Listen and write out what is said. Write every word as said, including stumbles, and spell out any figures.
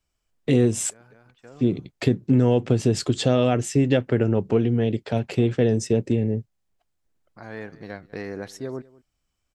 Es, sí, que no, pues he escuchado arcilla, pero no polimérica. ¿Qué diferencia tiene? A ver, mira, eh, la arcilla